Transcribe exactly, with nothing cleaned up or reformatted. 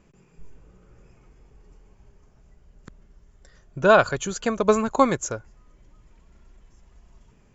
да хочу с кем то познакомиться